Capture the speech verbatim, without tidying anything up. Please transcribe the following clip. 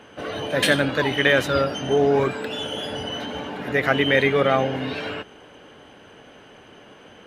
त्याच्यानंतर इकडे असं बोट, इथे खाली मेरी गो राऊंड,